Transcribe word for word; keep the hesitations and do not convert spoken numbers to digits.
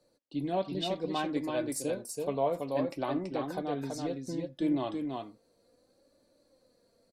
Die nördliche Gemeindegrenze verläuft entlang der kanalisierten Dünnern.